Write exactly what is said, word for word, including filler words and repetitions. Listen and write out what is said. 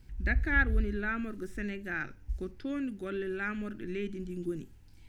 Dakar woni laamorgo Sénégal ko toon golle laamorɗe leydi ndi ngoni